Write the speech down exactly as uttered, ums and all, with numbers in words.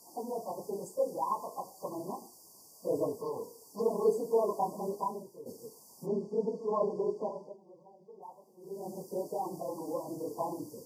అనే పరిశీలిస్తే వ్యాపకమైన ప్రజలకు మీరు ఓసీపీ వాళ్ళు కొంతమంది కామెంట్ చేయొచ్చు, మీరు టీడీపీ వాళ్ళు గెలిచారంటే లేకపోతే వీళ్ళు చేసే అంటారు నువ్వు అని కామెంట్ చేయొచ్చు.